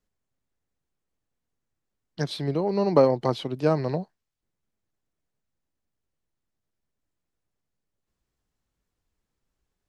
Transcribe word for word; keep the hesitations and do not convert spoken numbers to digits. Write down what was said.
À six mille euros? Non, non, bah, on parle sur le dirham, non, non?